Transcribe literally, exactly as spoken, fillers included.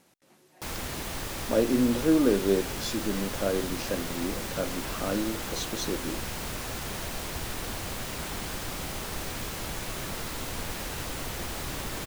Mae unrhyw lefydd sydd yn cael ei llenwi yn cael ei hail-hysbysebu.